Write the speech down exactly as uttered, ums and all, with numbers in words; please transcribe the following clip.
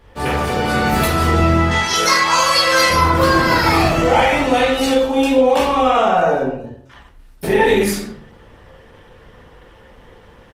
Right, Lightning McQueen won. Pigs.